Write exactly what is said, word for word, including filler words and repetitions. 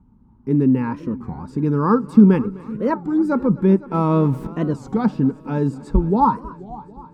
in the national cross. Again, there aren't too many. And that brings up a bit of a discussion as to why.